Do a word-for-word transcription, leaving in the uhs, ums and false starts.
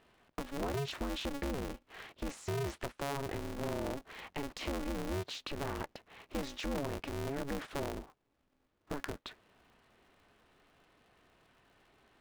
of what each one should be. He sees the form and role, and till he reach to that, his joy can ne'er be full. Ruckert.